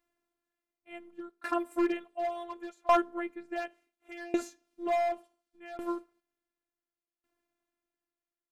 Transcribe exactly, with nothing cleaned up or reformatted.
And your comfort in all of this heartbreak is that His love never